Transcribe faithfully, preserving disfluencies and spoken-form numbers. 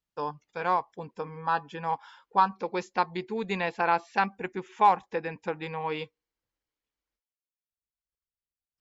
però appunto mi immagino quanto questa abitudine sarà sempre più forte dentro di noi.